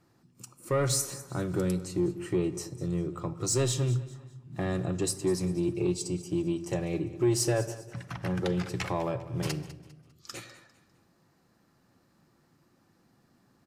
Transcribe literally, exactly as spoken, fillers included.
First, I'm going to create a new composition, and I'm just using the H D T V ten eighty preset. I'm going to call it main.